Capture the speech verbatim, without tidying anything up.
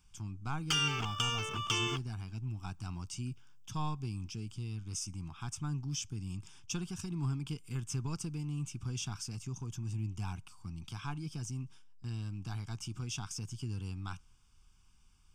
تون برگردیم و عقب از اپیزود در حقیقت مقدماتی تا به اینجایی که رسیدیم و حتما گوش بدین، چرا که خیلی مهمه که ارتباط بین این تیپ‌های شخصیتی رو خودتون بتونین درک کنین که هر یک از این در حقیقت تیپ‌های شخصیتی که داره